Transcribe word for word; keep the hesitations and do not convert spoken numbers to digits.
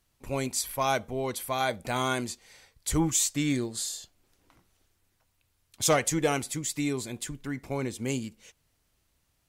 points, five boards, five dimes, two steals. Sorry, two dimes, two steals, and two three-pointers made.